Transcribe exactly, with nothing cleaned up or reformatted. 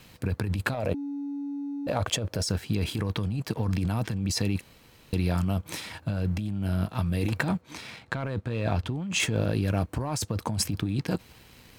spre predicare, acceptă să fie hirotonit, ordinat în biserică din America, care pe atunci era proaspăt constituită,